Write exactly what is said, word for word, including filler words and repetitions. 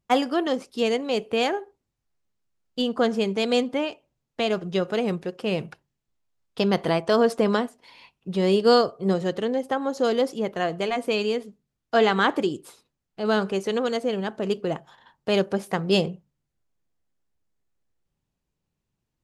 Algo nos quieren meter inconscientemente, pero yo, por ejemplo, que, que me atrae todos los temas, yo digo, nosotros no estamos solos y a través de las series o la Matrix, eh, bueno, que eso no es una serie, una película, pero pues también.